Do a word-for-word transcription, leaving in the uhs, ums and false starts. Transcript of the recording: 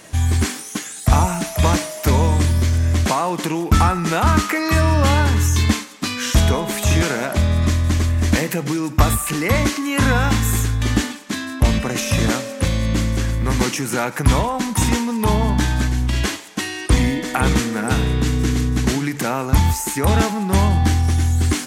А потом поутру она клялась, что вчера это был последний раз. Он прощал, но ночью за окном темно, и она улетала все равно.